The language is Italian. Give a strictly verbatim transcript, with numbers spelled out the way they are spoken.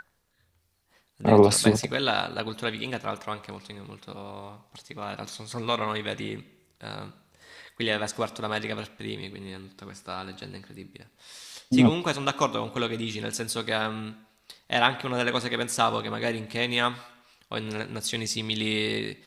Roba Addirittura, beh, sì, assurda. quella, la cultura vichinga, tra l'altro, è anche molto, molto particolare. Sono, sono loro no, i veri. Eh, quelli aveva scoperto l'America per primi, quindi è tutta questa leggenda incredibile. Sì, No. comunque sono d'accordo con quello che dici, nel senso che mm, era anche una delle cose che pensavo, che magari in Kenya o in nazioni simili